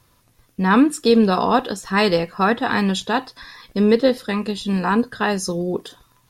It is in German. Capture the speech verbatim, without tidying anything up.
Namensgebender Ort ist Heideck, heute eine Stadt im mittelfränkischen Landkreis Roth.